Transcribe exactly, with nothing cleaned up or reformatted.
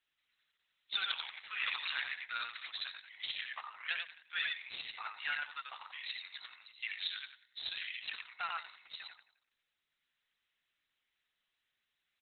这种最有才的复审必须法院对刑法提案中的法律形成解释施予强大的影响。